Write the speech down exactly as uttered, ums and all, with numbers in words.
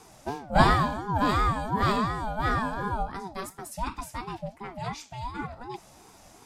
Wow, wow, wow, wow. Also das passiert, das war nicht mit Klavierspielen und